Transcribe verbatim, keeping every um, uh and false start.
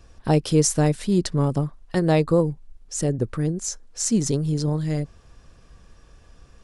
"I kiss thy feet, mother, and I go," said the prince, seizing his own head.